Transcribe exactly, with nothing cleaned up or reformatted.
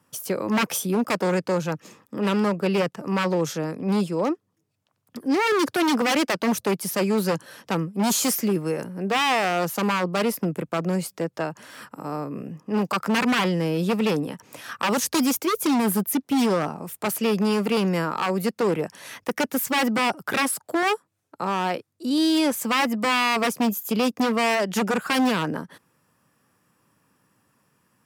Максим, который тоже на много лет моложе нее. Но никто не говорит о том, что эти союзы там несчастливые. Да, сама Алла Борисовна преподносит это э, ну, как нормальное явление. А вот что действительно зацепило в последнее время аудиторию, так это свадьба Краско э, и свадьба восьмидесятилетнего Джигарханяна.